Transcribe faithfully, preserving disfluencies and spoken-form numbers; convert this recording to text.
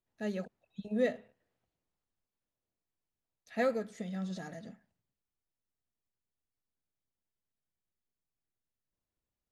它也会有音乐。还有个选项是啥来着？